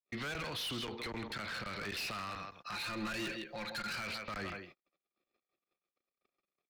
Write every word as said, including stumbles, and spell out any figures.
Nifer o swyddogion carchar eu lladd a rhannau o'r carchardai.